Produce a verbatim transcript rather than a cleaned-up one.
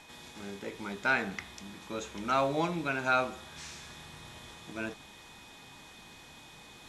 I'm gonna take my time, because from now on I'm gonna have I'm gonna